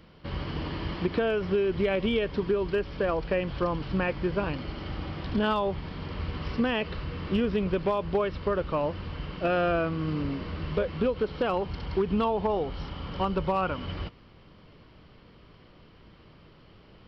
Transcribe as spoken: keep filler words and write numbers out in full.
because the, the idea to build this cell came from SMAC Design. Now SMAC, using the Bob Boyce protocol, um, but built a cell with no holes on the bottom.